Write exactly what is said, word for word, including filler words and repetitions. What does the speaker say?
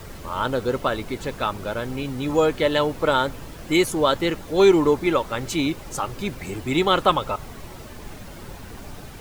महानगरपालिकेच्या कामगारांनी निवळ केल्या उपरांत ते सुवातेर कोयर उडोवपी लोकांची सामकी भिरभिरी मारता म्हाका.